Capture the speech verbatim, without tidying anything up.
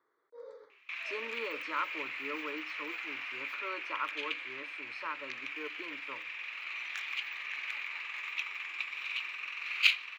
尖裂假果蕨为球子蕨科假果蕨属下的一个变种。